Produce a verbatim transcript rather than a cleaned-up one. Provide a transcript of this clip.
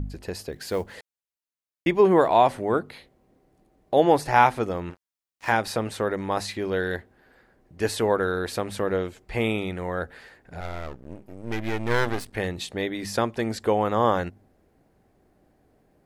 statistics. So people who are off work, almost half of them have some sort of muscular disorder or some sort of pain, or uh, maybe a nerve is pinched, maybe something's going on.